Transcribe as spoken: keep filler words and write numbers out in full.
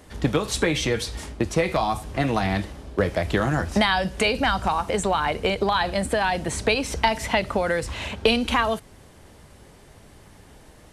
to build spaceships to take off and land right back here on Earth. Now, Dave Malkoff is live, live inside the SpaceX headquarters in California.